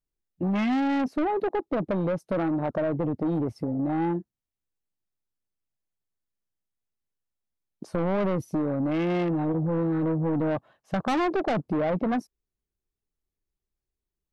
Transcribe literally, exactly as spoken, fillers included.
ねえ、そういうとこってやっぱりレストランで働いてるといいですよね。そうですよね。なるほどなるほど。魚とかって焼いてます？